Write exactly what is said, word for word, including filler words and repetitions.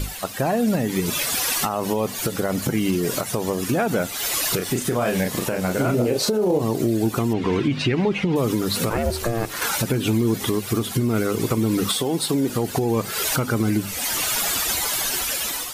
локальная вещь, а вот гран-при особого взгляда, то есть фестивальная крутая награда. Нет, у Волконогова. И тема очень важная, старинская. Опять же, мы вот вспоминали «Утомленных солнцем» Михалкова, как она любит.